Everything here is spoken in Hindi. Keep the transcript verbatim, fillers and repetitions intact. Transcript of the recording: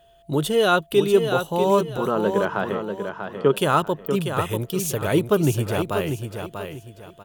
मुझे आपके लिए बहुत बुरा लग रहा है क्योंकि आप अपनी बहन की सगाई पर नहीं जा पाए।